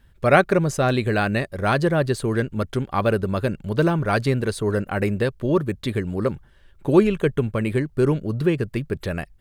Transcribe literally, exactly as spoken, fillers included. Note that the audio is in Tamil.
பராக்கிரமசாலிகளான இராஜராஜ சோழன் மற்றும் அவரது மகன் முதலாம் இராஜேந்திர சோழன் அடைந்த போர் வெற்றிகள் மூலம் கோயில் கட்டும் பணிகள் பெரும் உத்வேகத்தைப் பெற்றன.